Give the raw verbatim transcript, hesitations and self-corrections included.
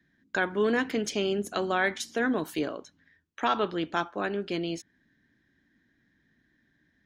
Garbuna contains a large thermal field, probably Papua New Guinea's